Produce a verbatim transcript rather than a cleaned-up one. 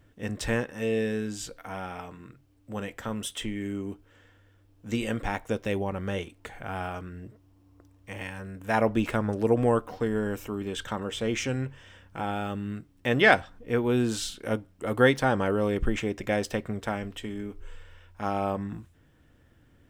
Intent is um, when it comes to the impact that they want to make. Um, and that'll become a little more clear through this conversation. Um, and yeah, it was a, a great time. I really appreciate the guys taking time to um,